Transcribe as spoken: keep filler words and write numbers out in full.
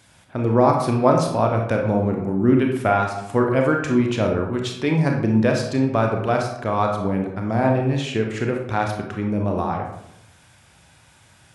and the rocks in one spot at that moment were rooted fast forever to each other, which thing had been destined by the blessed gods when a man in his ship should have passed between them alive.